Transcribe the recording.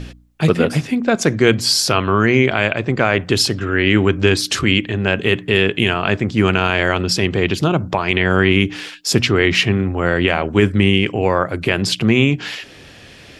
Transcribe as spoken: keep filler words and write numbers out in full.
I, th- I think that's a good summary. I, I think I disagree with this tweet in that it, it, you know, I think you and I are on the same page. It's not a binary situation where, yeah, with me or against me.